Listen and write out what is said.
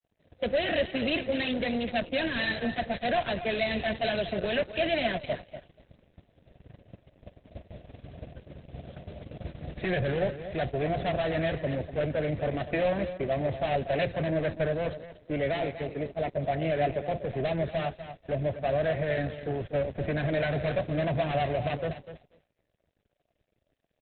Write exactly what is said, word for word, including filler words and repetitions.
Se puede recibir una indemnización a un pasajero al que le han cancelado su vuelo. ¿Qué debe hacer? Sí, desde luego, si acudimos a Ryanair como fuente de información, si vamos al teléfono nueve cero dos ilegal que utiliza la compañía de alto coste, si vamos a los mostradores en sus oficinas en el aeropuerto, no nos van a dar los datos